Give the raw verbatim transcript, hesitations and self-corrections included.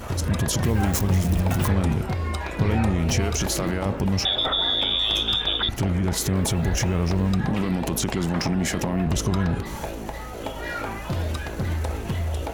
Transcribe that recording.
Motocyklowy wchodzi w budynku komendy. Kolejne ujęcie przedstawia podnoszenie, w których widać stojące w boksie garażowym nowe motocykle z włączonymi światłami błyskowymi.